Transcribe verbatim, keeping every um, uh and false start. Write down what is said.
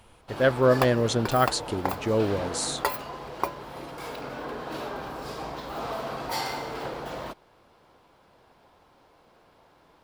If ever a man was intoxicated, Joe was.